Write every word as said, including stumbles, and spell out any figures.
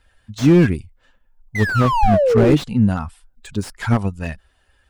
jury would have penetration enough to discover that.